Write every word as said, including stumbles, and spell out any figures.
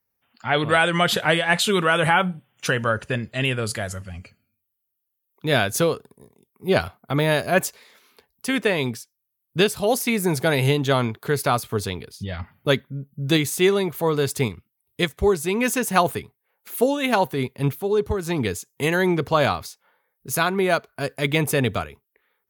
I would rather much. I actually would rather have Trey Burke than any of those guys, I think. Yeah. So, yeah. I mean, that's two things. This whole season is going to hinge on Kristaps Porzingis. Yeah. Like the ceiling for this team. If Porzingis is healthy, fully healthy and fully Porzingis entering the playoffs, sign me up against anybody.